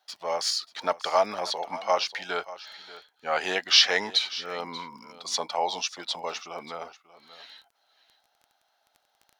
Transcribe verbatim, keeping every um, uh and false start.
warst knapp dran, hast auch 'n paar Spiele, ja, hergeschenkt. Ähm, das Sandhausen-Spiel zum Beispiel hat mir